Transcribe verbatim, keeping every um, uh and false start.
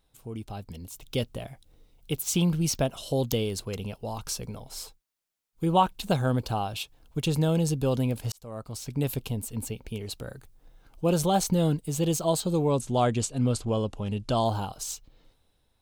forty-five minutes to get there. It seemed we spent whole days waiting at walk signals. We walked to the Hermitage, which is known as a building of historical significance in Saint Petersburg. What is less known is that it is also the world's largest and most well-appointed dollhouse.